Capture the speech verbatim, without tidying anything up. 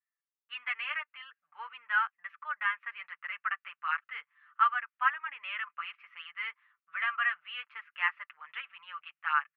இந்த நேரத்தில் Govinda disco dancer என்ற திரைப்படத்தை பார்த்து அவர் பல மணி நேரம் பயிற்சி செய்து விளம்பர வி எச் எஸ் கேசட் ஒன்றை விநியோகித்தார்.